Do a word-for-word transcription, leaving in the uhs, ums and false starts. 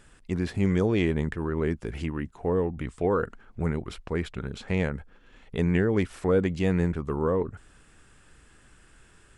It is humiliating to relate that he recoiled before it when it was placed in his hand, and nearly fled again into the road.